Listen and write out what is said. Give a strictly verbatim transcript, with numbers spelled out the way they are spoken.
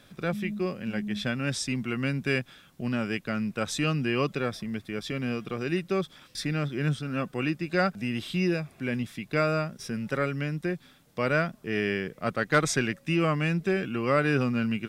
Tráfico en la que ya no es simplemente una decantación de otras investigaciones de otros delitos, sino que es una política dirigida, planificada centralmente para eh, atacar selectivamente lugares donde el micro